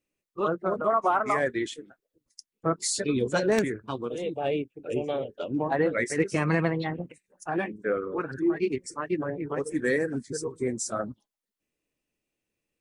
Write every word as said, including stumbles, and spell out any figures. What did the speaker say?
थोड़ा बाहर है देश में भाई अरे मेरे कैमरे में नहीं आएगा साइलेंट और बहुत ही रेयर चीजों के इंसान